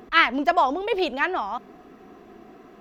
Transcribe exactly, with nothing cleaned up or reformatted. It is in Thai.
อ่ะมึงจะบอกมึงไม่ผิดงั้นหรอ